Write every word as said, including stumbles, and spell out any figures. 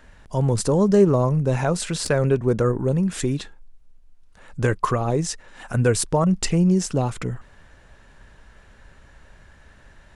Almost all day long the house resounded with their running feet, their cries, and their spontaneous laughter.